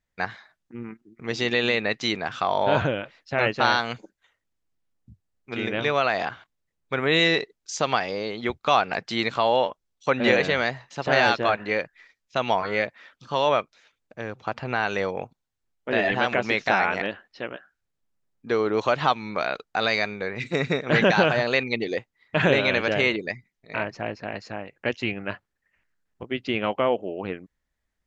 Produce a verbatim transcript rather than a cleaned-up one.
นะอืมไม่ใช่เล่นๆนะจีนอ่ะเขาเออใช่ค่อนใช่ข้างมันจริงนะเรียกว่าอะไรอ่ะมันไม่ได้สมัยยุคก่อนอ่ะจีนเขาคนเออเยอะใช่ไหมทรัพใช่ยากใช่รเยอะสมองเยอะเขาก็แบบเออพัฒนาเร็วเพราะแต่เดี๋ยวนี้มันถ้าหมดอเมการศึกษาริกาอย่างเงี้ยเนอะใช่ไหม ดูดูเขาทำอะไรกันเดี๋ยวนี้อเมริกาเขายังเล่นกันอยู่เลย เออเล่นกันในประใช่เทศอยู่เลยเอออ่าใช่ใช่ใช่ก็จริงนะเพราะพี่จริงเขาก็โอ้โหเห็น